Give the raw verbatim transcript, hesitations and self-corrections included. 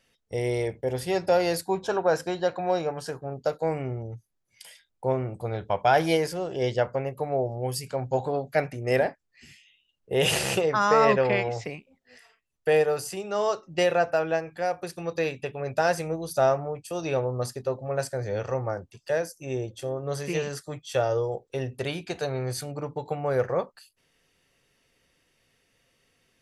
Eh, pero sí, él todavía escucha, lo que pasa es que ella como, digamos, se junta con, con, con el papá y eso, ella pone como música un poco cantinera, eh, Ah, ok, pero, sí. pero sí, no, de Rata Blanca, pues como te, te comentaba, sí me gustaba mucho, digamos, más que todo como las canciones románticas, y de hecho, no sé si has Sí. escuchado El Tri, que también es un grupo como de rock.